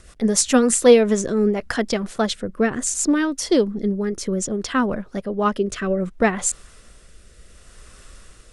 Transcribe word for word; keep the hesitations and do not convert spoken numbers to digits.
And the strong slayer of his own that cut down flesh for grass smiled too and went to his own tower, like a walking tower of brass.